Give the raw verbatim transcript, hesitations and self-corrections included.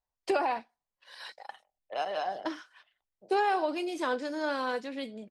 对，呃，对，我跟你讲，真的就是你